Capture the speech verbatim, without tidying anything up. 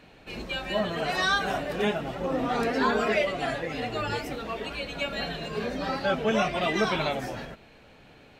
போயிடலாம், உள்ள போயிடலாம்.